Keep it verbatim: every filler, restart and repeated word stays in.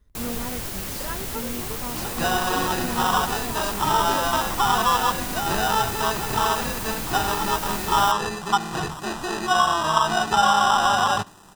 In the latter case, when you cross the